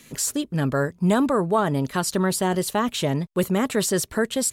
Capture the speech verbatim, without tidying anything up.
Sleep Number, number one in customer satisfaction with mattresses purchased